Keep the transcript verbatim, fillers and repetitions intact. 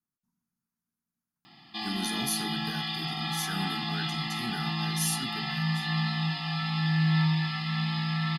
It was also adapted and shown in Argentina as Supermatch.